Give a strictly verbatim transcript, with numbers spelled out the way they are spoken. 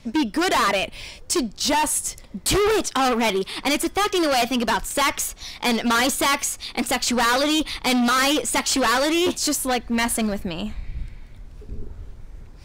be good at it, to just do it already. And it's affecting the way I think about sex and my sex and sexuality and my sexuality. It's just like messing with me.